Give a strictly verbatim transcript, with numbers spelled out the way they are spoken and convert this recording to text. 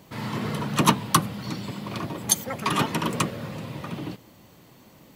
Smoke coming out.